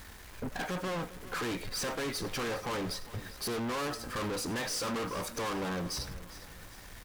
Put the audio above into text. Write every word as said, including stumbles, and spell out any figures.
Apple Creek separates Victoria Point to the north from the next suburb of Thornlands.